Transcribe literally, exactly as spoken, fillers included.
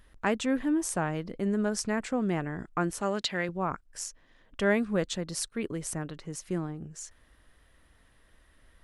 I drew him aside in the most natural manner on solitary walks, during which I discreetly sounded his feelings.